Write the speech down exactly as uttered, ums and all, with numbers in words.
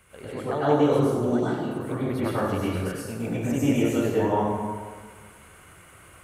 is what L D L is doing for increased heart disease risk. You can see the associated long